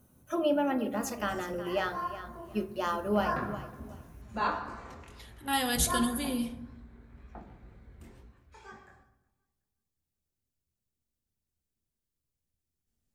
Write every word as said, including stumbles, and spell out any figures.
พรุ่งนี้เป็นวันหยุดราชการนะรู้หรือยังหยุดยาวด้วย Ah, eu acho que eu não vi.